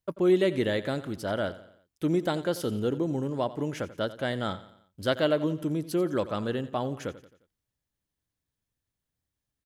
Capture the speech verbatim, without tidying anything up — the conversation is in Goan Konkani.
पयल्या गिरायकांक विचारात, तुमी तांकां संदर्भ म्हणून वापरूंक शकतात काय ना, जाका लागून तुमी चड लोकांमेरेन पावूंक शकतात.